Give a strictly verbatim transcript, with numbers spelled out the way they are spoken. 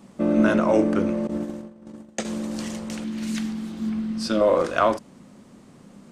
and then open. So I'll